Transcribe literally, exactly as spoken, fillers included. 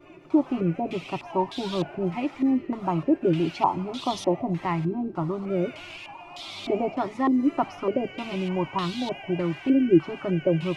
Chưa tìm ra được cặp số phù hợp thì hãy thêm thêm bài viết để lựa chọn những con số thần tài ngay và luôn nhớ. Để lựa chọn ra những cặp số đẹp cho ngày một tháng một thì đầu tiên người chơi cần tổng hợp